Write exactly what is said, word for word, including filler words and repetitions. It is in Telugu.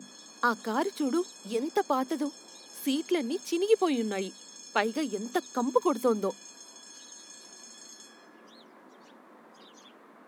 ఆ కారు చూడు ఎంత పాతదో, సీట్లన్నీ చినిగిపోయున్నాయి, పైగా ఎంత కంపు కొడుతోందో.